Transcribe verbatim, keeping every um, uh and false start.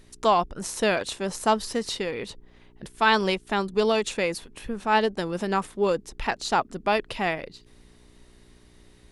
stop and search for a substitute, and finally found willow trees which provided them with enough wood to patch up the boat carriage.